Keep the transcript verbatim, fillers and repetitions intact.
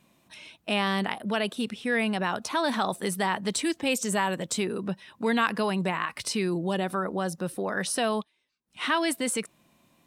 And what I keep hearing about telehealth is that the toothpaste is out of the tube. We're not going back to whatever it was before. So how is this